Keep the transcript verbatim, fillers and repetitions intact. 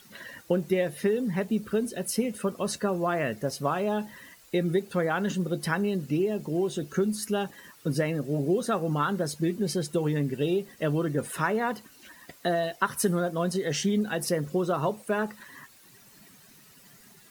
Und der Film Happy Prince erzählt von Oscar Wilde. Das war ja im viktorianischen Britannien der große Künstler und sein großer Roman Das Bildnis des Dorian Gray. Er wurde gefeiert, äh, achtzehnhundertneunzig erschienen als sein Prosa-Hauptwerk.